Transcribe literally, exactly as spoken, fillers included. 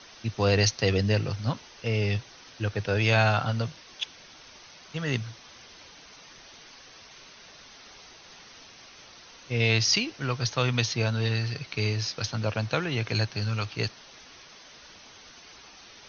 y poder este venderlos, ¿no? Eh, lo que todavía ando... Dime, dime. Eh, sí, lo que he estado investigando es que es bastante rentable, ya que la tecnología